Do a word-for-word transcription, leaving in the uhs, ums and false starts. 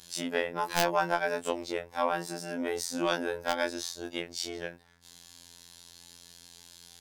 西北，那台湾大概在中间，台湾是是每十万人大概是十点七人。